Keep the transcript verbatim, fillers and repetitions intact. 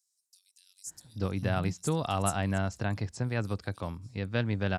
do Idealistu, ale aj na stránke chcem viac bodka com. Je veľmi veľa